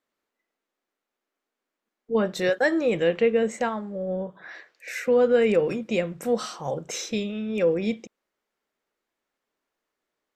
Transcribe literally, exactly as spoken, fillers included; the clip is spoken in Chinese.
我觉得你的这个项目说的有一点不好听，有一点